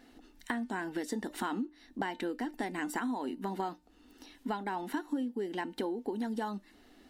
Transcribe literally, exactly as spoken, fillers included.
an toàn vệ sinh thực phẩm, bài trừ các tệ nạn xã hội, vân vân. Vận động phát huy quyền làm chủ của nhân dân,